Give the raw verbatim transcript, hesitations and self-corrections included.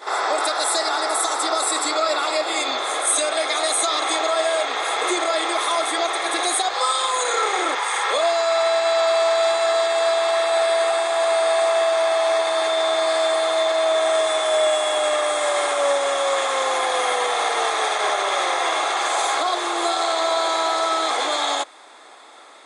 مرتد الثاني على مصلحة باسي دي بروين على اليمين سيرك على اليسار دي بروين دي بروين يحاول في منطقة التسمر